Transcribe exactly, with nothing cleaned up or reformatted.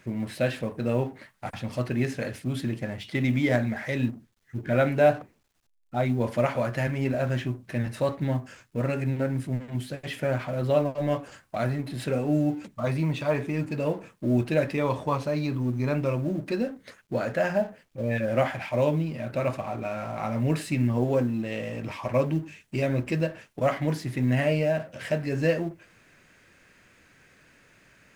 في المستشفى وكده اهو، عشان خاطر يسرق الفلوس اللي كان هيشتري بيها المحل والكلام ده. ايوه، فراح وقتها مين اللي قفشه؟ كانت فاطمه. والراجل مرمي في المستشفى يا ظلمه، وعايزين تسرقوه وعايزين مش عارف ايه وكده اهو. وطلعت هي واخوها سيد والجيران ضربوه وكده. وقتها آه، راح الحرامي اعترف على على مرسي ان هو اللي اللي حرضه يعمل كده. وراح مرسي في النهايه خد جزاؤه.